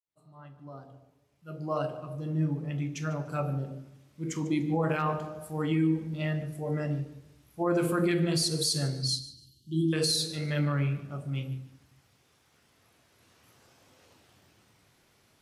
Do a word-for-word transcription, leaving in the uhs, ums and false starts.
of my blood, the blood of the new and eternal covenant, which will be poured out for you and for many, for the forgiveness of sins. Do this in memory of me.